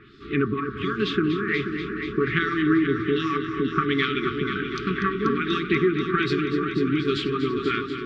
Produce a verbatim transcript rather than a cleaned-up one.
in a bipartisan way would Harry Reid have blocked from coming out of the Senate? So I'd like to hear the president working with us on those aspects.